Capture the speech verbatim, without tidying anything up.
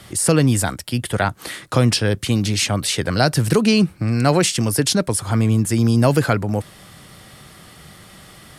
solenizantki, która kończy pięćdziesiąt siedem lat. W drugiej nowości muzyczne, posłuchamy między innymi nowych albumów